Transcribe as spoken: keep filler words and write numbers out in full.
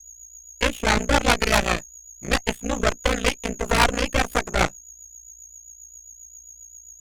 ਇਹ ਸ਼ਾਨਦਾਰ ਲੱਗ ਰਿਹਾ ਹੈ। ਮੈਂ ਇਸ ਨੂੰ ਵਰਤਣ ਲਈ ਇੰਤਜ਼ਾਰ ਨਹੀਂ ਕਰ ਸਕਦਾ।